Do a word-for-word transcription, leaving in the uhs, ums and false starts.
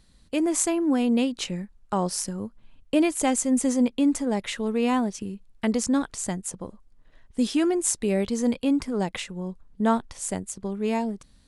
In the same way, nature, also, in its essence is an intellectual reality, and is not sensible. The human spirit is an intellectual, not sensible reality.